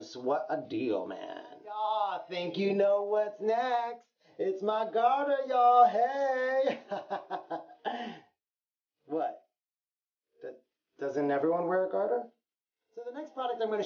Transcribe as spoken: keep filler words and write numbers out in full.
What a deal, man. Y'all think you know what's next. It's my garter, y'all. Hey. What? Doesn't everyone wear a garter? So the next product I'm going to